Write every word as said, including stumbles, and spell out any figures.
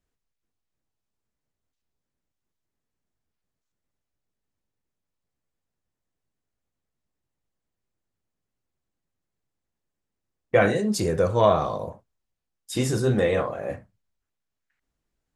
感恩节的话哦，其实是没有哎。